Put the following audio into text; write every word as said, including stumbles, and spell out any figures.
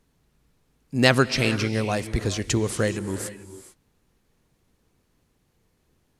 Never changing your life because you're too afraid to move.